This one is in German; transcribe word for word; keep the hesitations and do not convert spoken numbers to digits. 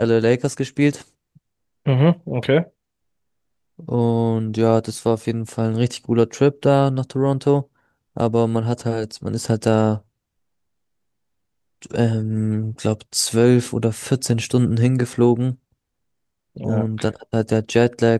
L A Lakers gespielt. Mhm, okay. Und ja, das war auf jeden Fall ein richtig cooler Trip da nach Toronto. Aber man hat halt, man ist halt da, ähm, glaub, zwölf oder vierzehn Stunden hingeflogen. Ja. Und dann hat halt der Jetlag